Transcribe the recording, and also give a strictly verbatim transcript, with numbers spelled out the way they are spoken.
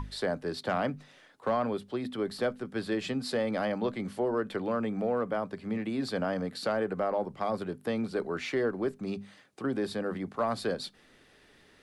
At this time, Cron was pleased to accept the position, saying, "I am looking forward to learning more about the communities, and I am excited about all the positive things that were shared with me through this interview process."